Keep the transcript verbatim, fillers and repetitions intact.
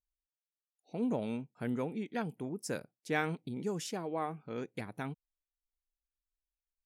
红龙很容易让读者将引诱夏娃和亚当